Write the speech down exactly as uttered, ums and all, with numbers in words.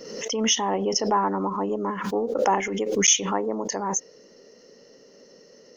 گفتیم شرایط برنامه‌های محبوب بر روی گوشی‌های متوسط